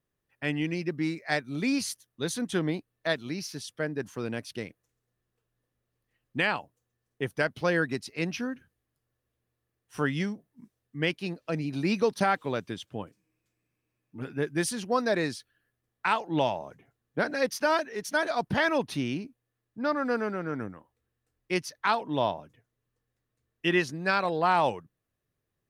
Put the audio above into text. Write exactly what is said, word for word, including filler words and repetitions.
and you need to be at least, listen to me, at least suspended for the next game. Now, if that player gets injured, for you making an illegal tackle at this point, this is one that is outlawed. It's not, it's not a penalty. No, no, no, no, no, no, no, no. It's outlawed. It is not allowed